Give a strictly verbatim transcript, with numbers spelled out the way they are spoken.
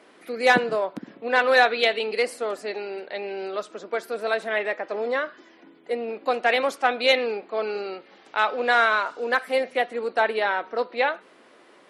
estudiando una nueva vía de ingresos en, en los presupuestos de la Generalitat de Cataluña. En, contaremos también con uh, una, una agencia tributaria propia.